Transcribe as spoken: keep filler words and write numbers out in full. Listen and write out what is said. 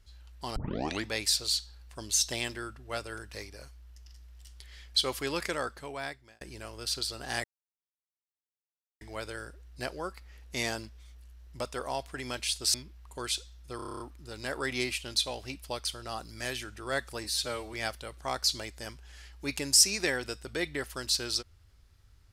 on a quarterly basis from standard weather data. So if we look at our COAGMET, you know, this is an ag weather network, and but they're all pretty much the same. Of course, the, the net radiation and soil heat flux are not measured directly, so we have to approximate them. We can see there that the big difference is